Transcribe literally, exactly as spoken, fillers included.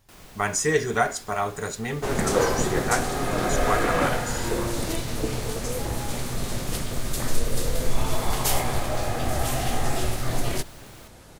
Van ser ajudats per altres membres de la Societat de les Quatre Mares.